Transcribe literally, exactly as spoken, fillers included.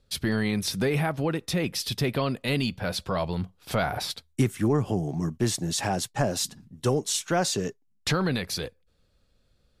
experience, they have what it takes to take on any pest problem fast. If your home or business has pests, don't stress it. Terminix it.